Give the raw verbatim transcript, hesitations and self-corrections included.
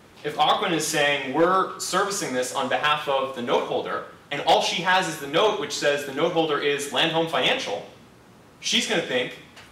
If Ocwen is saying we're servicing this on behalf of the note holder, and all she has is the note which says the note holder is Land Home Financial, she's going to think,